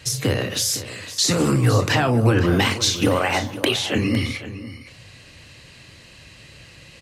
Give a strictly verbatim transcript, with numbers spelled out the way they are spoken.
Scarce. Soon your power will match your ambition.